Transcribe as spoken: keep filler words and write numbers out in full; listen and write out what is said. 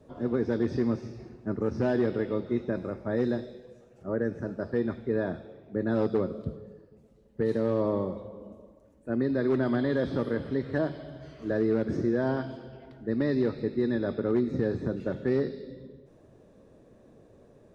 Después ya lo hicimos en Rosario, en Reconquista, en Rafaela, ahora en Santa Fe nos queda Venado Tuerto. Pero también de alguna manera eso refleja la diversidad de medios que tiene la provincia de Santa Fe